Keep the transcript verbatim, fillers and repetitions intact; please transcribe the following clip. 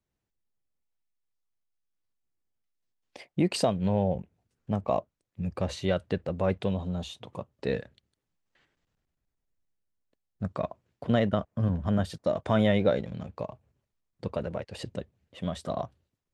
ゆきさんの、なんか、昔やってたバイトの話とかって、なんか、この間、うん、話してたパン屋以外にもなんか、どっかでバイトしてたりしました？